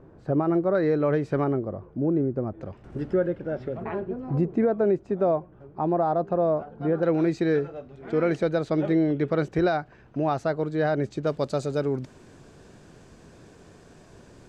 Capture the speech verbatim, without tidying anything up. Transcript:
सेमानंकर ये लड़ाई सेमानंकर मु निमित्त मात्र जितवा तो निश्चित आमर आरथर दुई हजार उन्नीस चौरालीस हजार समथिंग डिफरेन्स थिला मु आशा करूँ निश्चित पचास हजार